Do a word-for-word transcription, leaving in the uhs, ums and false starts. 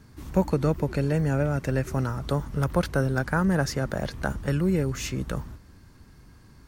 Poco dopo che lei mi aveva telefonato, la porta della camera si è aperta e lui è uscito.